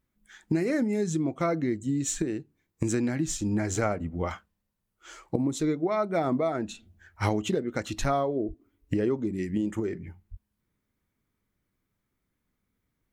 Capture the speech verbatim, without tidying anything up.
naye emyezi mukaaga egiyise nze nali sinnazaalibwa. Omusege gwagamba nti awo kirabika kitaawo yayogera ebintu ebyo.